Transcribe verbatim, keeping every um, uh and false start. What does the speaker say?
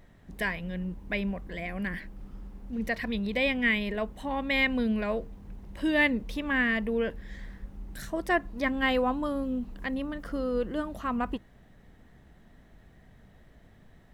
จ่ายเงินไปหมดแล้วนะมึงจะทำอย่างนี้ได้ยังไงแล้วพ่อแม่มึงแล้วเพื่อนที่มาดูเขาจะยังไงวะมึงอันนี้มันคือเรื่องความรับผิด